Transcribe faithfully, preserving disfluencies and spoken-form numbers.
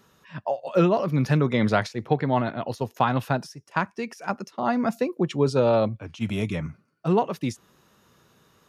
A lot of Nintendo games, actually. Pokemon and also Final Fantasy Tactics at the time, I think, which was a... A G B A game. A lot of these...